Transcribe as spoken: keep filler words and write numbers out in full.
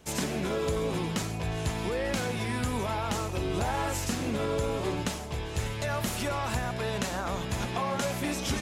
To know where you are, the last to know if you're happy now or if it's true.